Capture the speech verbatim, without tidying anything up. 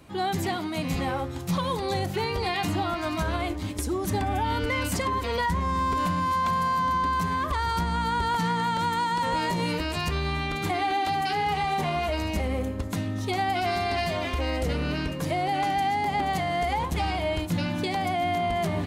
Tell me now, only thing that's on my mind is who's gonna run this job tonight. Hey, yeah, yeah, yeah.